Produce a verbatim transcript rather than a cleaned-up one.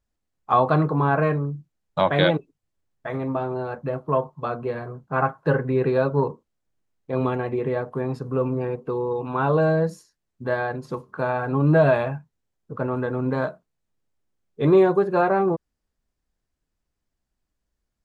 Aku kan kemarin Oke. pengen pengen banget develop bagian karakter diri aku, yang mana diri aku yang sebelumnya itu males dan suka nunda ya, suka nunda-nunda. Ini aku sekarang